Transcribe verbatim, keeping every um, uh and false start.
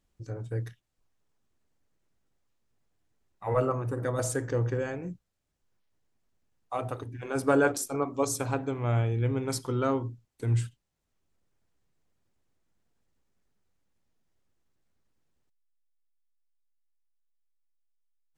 انت انا فاكر. اول لما ترجع بقى السكه وكده يعني. اه انت كنت من الناس بقى اللي هي بتستنى في باص لحد ما يلم الناس كلها وتمشي.